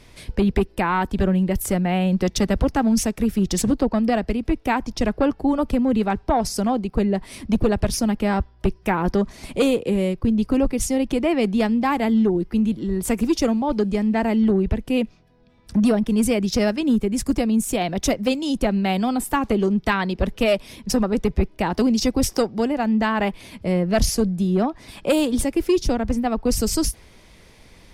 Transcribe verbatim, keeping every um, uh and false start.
per i peccati, per un ringraziamento, eccetera, portava un sacrificio. Soprattutto quando era per i peccati c'era qualcuno che moriva al posto, no? di, quel, di quella persona che ha peccato, e eh, quindi quello che il Signore chiedeva è di andare a Lui, quindi il sacrificio era un modo di andare a Lui, perché Dio anche in Isaia diceva: venite, discutiamo insieme, cioè venite a me, non state lontani perché insomma avete peccato. Quindi c'è questo voler andare eh, verso Dio, e il sacrificio rappresentava questo sostegno